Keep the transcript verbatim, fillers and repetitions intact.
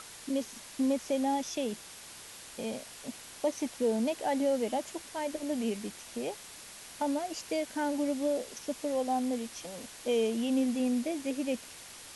Mes- mesela şey e, basit bir örnek aloe vera çok faydalı bir bitki. Ama işte kan grubu sıfır olanlar için e, yenildiğinde zehir etkisi